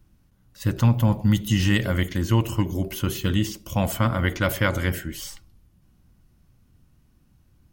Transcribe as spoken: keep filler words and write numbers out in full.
Cette entente mitigée avec les autres groupes socialistes prend fin avec l'affaire Dreyfus.